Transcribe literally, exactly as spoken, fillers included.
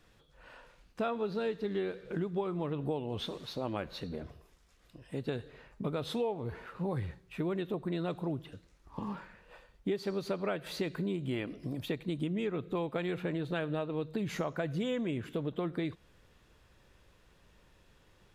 Там, вы знаете ли, любой может голову сломать себе. Эти богословы, ой, чего они только не накрутят. Если бы собрать все книги, все книги мира, то, конечно, я не знаю, надо вот тысячу академий, чтобы только их